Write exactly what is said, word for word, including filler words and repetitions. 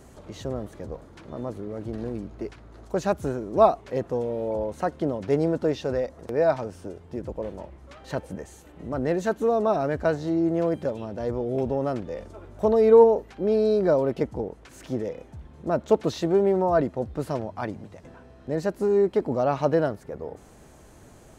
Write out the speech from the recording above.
一緒なんですけど、まあ、まず上着脱いで、これシャツは、えー、とさっきのデニムと一緒でウェアハウスっていうところのシャツです。まあ、ネルシャツはまあアメカジにおいてはまあだいぶ王道なんで、この色味が俺結構好きで、まあ、ちょっと渋みもありポップさもありみたいな。ネルシャツ結構柄派手なんですけど、